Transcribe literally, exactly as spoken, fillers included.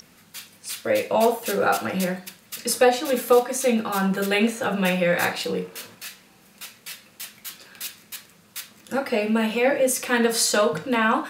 Spray all throughout my hair. Especially focusing on the length of my hair, actually. Okay, my hair is kind of soaked now,